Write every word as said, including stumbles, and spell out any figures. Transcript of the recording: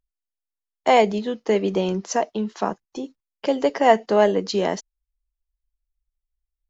È di tutta evidenza, infatti, che il decreto L G S